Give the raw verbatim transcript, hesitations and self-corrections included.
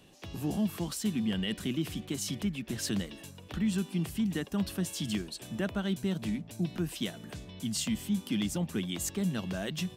Vous renforcez le bien-être et l'efficacité du personnel. Plus aucune file d'attente fastidieuse, d'appareils perdus ou peu fiables. Il suffit que les employés scannent leur badge